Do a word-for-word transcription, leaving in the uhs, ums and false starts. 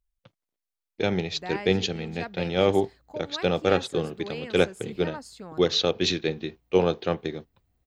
Peaminister Benjamin Netanyahu peaks täna pärastlõunal pidama telefonikõne U S A presidendi Donald Trumpiga.